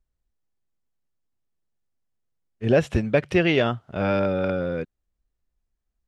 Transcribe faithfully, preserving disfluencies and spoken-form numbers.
Et là, c'était une bactérie, hein. Euh,